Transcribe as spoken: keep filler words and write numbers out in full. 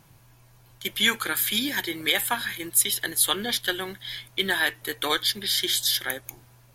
Die Biographie hat in mehrfacher Hinsicht eine Sonderstellung innerhalb der deutschen Geschichtsschreibung.